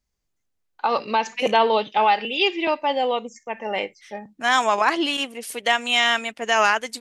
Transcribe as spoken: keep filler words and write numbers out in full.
Ao- Mas pedalou ao ar livre ou pedalou a bicicleta elétrica? Não, ao ar livre. Fui dar minha, minha pedalada de